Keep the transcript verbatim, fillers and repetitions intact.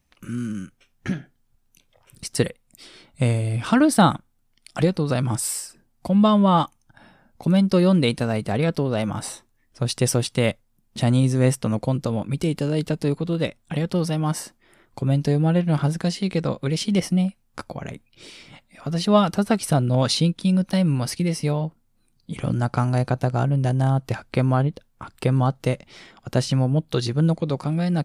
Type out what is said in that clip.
うーん。失礼。えー、はるさん、ありがとうございます。こんばんは。コメント読んでいただいてありがとうございます。そしてそして、ジャニーズ ウエストのコントも見ていただいたということで、ありがとうございます。コメント読まれるの恥ずかしいけど、嬉しいですね。かっこ笑い。私は田崎さんのシンキングタイムも好きですよ。いろんな考え方があるんだなーって発見もあり、発見もあって、私ももっと自分のことを考えな